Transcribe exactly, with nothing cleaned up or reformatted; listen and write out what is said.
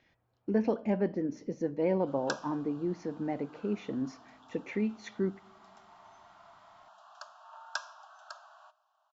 Little evidence is available on the use of medications to treat scrupulosity.